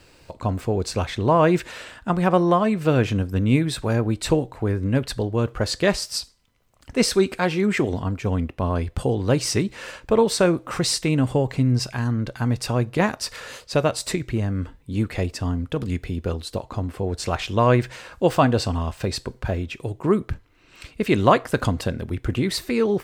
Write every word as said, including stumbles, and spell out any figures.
com forward slash live, and we have a live version of the news where we talk with notable WordPress guests. This week, as usual, I'm joined by Paul Lacey, but also Christina Hawkins and Amitai Ghat. So that's two p.m. U K time, w p builds dot com forward slash live, or find us on our Facebook page or group. If you like the content that we produce, feel